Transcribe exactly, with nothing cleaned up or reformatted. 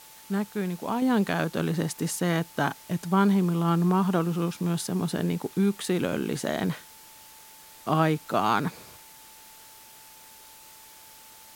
näkyy niin kuin ajankäytöllisesti se, että, että vanhemmilla on mahdollisuus myös semmoiseen niin kuin yksilölliseen aikaan.